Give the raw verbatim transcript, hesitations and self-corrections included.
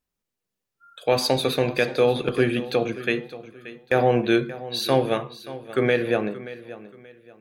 trois cent soixante-quatorze rue Victor Dupré, quarante-deux, cent vingt, Commelle-Vernay